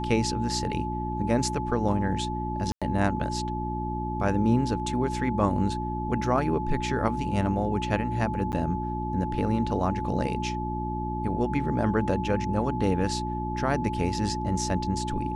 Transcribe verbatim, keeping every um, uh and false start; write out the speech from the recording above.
case of the city against the purloiners as an anatomist, by the means of two or three bones, would draw you a picture of the animal which had inhabited them in the paleontological age. It will be remembered that Judge Noah Davis tried the cases and sentenced Tweed.